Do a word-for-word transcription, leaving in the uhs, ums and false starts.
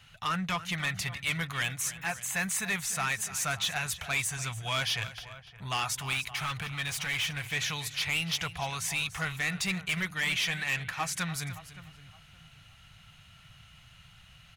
Undocumented immigrants at sensitive sites such as places of worship. Last week, Trump administration officials changed a policy preventing immigration and customs enforcement